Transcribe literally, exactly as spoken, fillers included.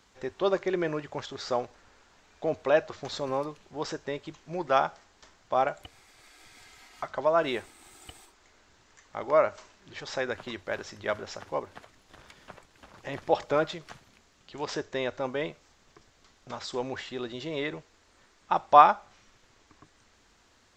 ter todo aquele menu de construção completo funcionando, você tem que mudar para a cavalaria. Agora, deixa eu sair daqui de perto desse diabo dessa cobra. É importante que você tenha também na sua mochila de engenheiro a pá